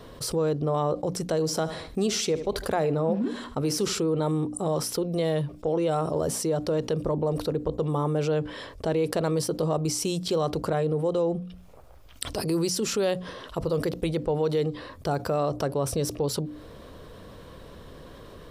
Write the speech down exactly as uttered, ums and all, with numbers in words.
svoje dno a ocitajú sa nižšie pod krajinou mm-hmm. a vysušujú nám studne, polia, lesy a to je ten problém, ktorý potom máme, že tá rieka namiesto toho, aby sítila tú krajinu vodou, tak ju vysušuje a potom keď príde povodeň, tak, tak vlastne spôsob